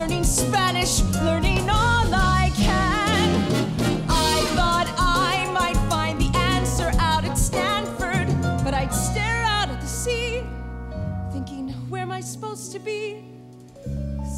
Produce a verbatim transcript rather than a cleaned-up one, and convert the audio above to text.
Learning Spanish, learning all I can. I thought I might find the answer out at Stanford, but I'd stare out at the sea, thinking, where am I supposed to be?